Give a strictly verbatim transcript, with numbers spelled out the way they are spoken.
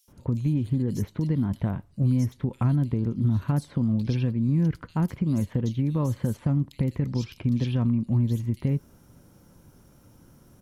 Oko dvije hiljade studenata u mjestu Annandale na Hudsonu u državi New York aktivno je sarađivao sa Sankt Peterburškim državnim univerzitetom